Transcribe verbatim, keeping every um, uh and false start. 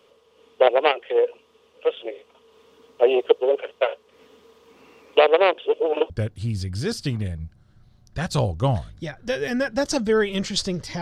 baarlamaanka rasmiga ayay ka badan kartaa baarlamaanka that he's existing in. That's all gone. Yeah, th- and that, that's a very interesting